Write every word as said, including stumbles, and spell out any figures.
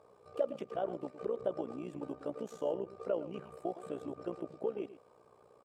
que abdicaram do protagonismo do canto solo para unir forças no canto coletivo.